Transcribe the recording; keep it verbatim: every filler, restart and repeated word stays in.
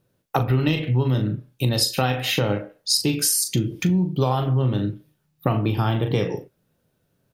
A brunette woman in a striped shirt speaks to two blonde women from behind a table.